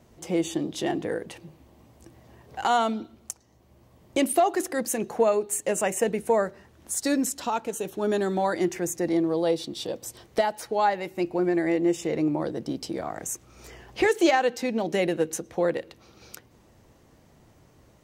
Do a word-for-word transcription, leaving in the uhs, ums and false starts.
gendered. Um, in focus groups and quotes, as I said before, students talk as if women are more interested in relationships. That's why they think women are initiating more of the D T Rs. Here's the attitudinal data that support it.